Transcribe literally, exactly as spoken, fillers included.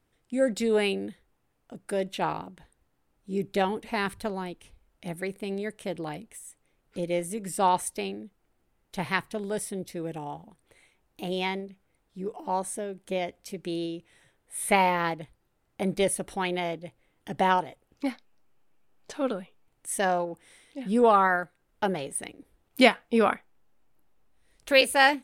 You're doing a good job. You don't have to like everything your kid likes. It is exhausting to have to listen to it all. And you also get to be sad and disappointed about it. Yeah, totally. So yeah. You are amazing. Yeah, you are. Teresa,